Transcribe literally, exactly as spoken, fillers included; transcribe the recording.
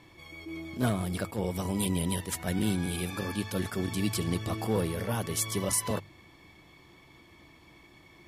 Но никакого волнения нет и в помине, и в груди только удивительный покой, радость и восторг.